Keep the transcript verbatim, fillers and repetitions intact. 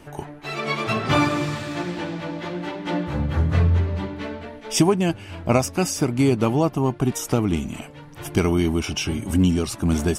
Сегодня рассказ Сергея Довлатова «Представление», впервые вышедший в нью-йоркском издательстве